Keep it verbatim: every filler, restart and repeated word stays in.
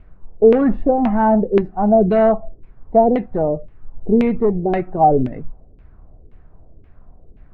Old Shatterhand is another character created by Karl May.